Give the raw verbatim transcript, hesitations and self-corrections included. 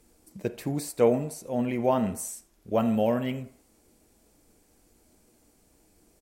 The two stones only once, one morning.